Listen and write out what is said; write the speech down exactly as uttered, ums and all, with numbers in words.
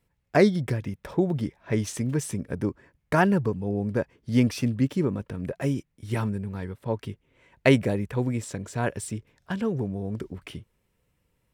ꯑꯩꯒꯤ ꯒꯥꯔꯤ ꯊꯧꯕꯒꯤ ꯍꯩꯁꯤꯡꯕꯁꯤꯡ ꯑꯗꯨ ꯀꯥꯟꯅꯕ ꯃꯑꯣꯡꯗ ꯌꯦꯡꯁꯤꯟꯕꯤꯈꯤꯕ ꯃꯇꯝꯗ ꯑꯩ ꯌꯥꯝꯅ ꯅꯨꯡꯉꯥꯏꯕ ꯐꯥꯎꯈꯤ꯫ ꯑꯩ ꯒꯥꯔꯤ ꯊꯧꯕꯒꯤ ꯁꯪꯁꯥꯔ ꯑꯁꯤ ꯑꯅꯧꯕ ꯃꯑꯣꯡꯗ ꯎꯈꯤ꯫